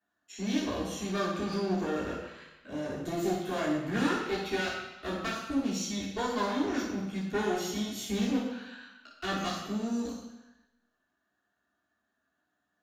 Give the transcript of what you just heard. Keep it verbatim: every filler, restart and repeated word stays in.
suivre, suivant toujours euh, euh, des étoiles bleues, et tu as un parcours ici orange où tu peux aussi suivre un parcours